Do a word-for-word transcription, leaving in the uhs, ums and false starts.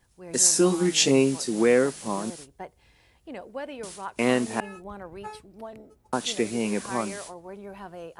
A silver chain to wear upon, but you know, whether you're rock and watch to hang upon, or when you have a